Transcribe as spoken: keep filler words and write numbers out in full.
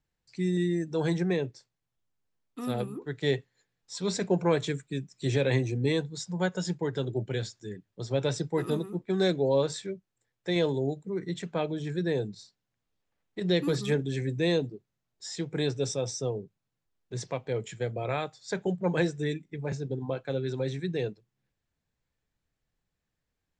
que dão rendimento, sabe? Uhum. Porque se você comprar um ativo que, que gera rendimento, você não vai estar se importando com o preço dele. Você vai estar se importando com Uhum. que o negócio tenha lucro e te pague os dividendos. E daí, com esse dinheiro Uhum. do dividendo, se o preço dessa ação, desse papel, estiver barato, você compra mais dele e vai recebendo ma- cada vez mais dividendo.